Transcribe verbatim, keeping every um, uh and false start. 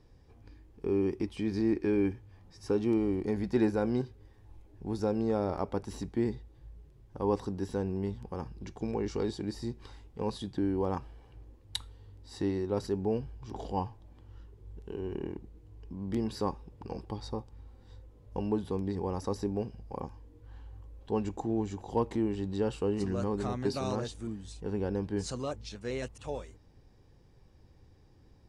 euh, utiliser, euh, c'est-à-dire euh, inviter les amis, vos amis à, à participer à votre dessin animé. Voilà, du coup moi j'ai choisi celui-ci et ensuite euh, voilà, c'est là c'est bon je crois. euh, bim ça, non pas ça, en mode zombie, voilà ça c'est bon. Voilà, donc du coup je crois que j'ai déjà choisi le nom de mon personnage et regardez un peu.